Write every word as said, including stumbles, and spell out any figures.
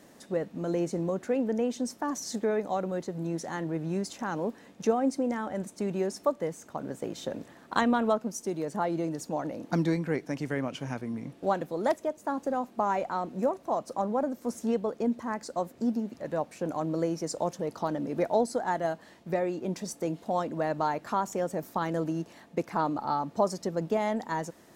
With Malaysian Motoring, the nation's fastest growing automotive news and reviews channel, joins me now in the studios for this conversation. Ayman, welcome to studios. How are you doing this morning? I'm doing great. Thank you very much for having me. Wonderful. Let's get started off by um, your thoughts on what are the foreseeable impacts of E V adoption on Malaysia's auto economy. We're also at a very interesting point whereby car sales have finally become um, positive again as